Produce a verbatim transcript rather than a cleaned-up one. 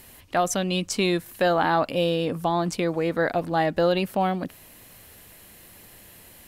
You'd also need to fill out a volunteer waiver of liability form, which